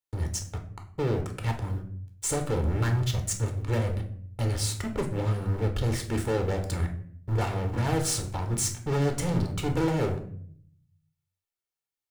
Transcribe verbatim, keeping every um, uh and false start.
Orb Capon, several manchets of bread, and a scoop of wine were placed before Walter, while Ralph's wants were attended to below.